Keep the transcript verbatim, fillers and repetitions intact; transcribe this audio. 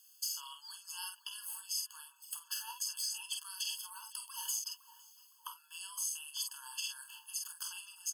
Following that every spring from tracts of sagebrush throughout the West, a male sage thrasher is proclaiming his